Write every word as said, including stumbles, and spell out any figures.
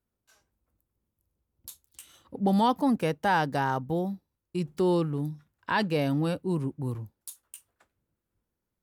Okpomọkụ nke taa ga-abụ itoolu, a ga-enwe urukpuru.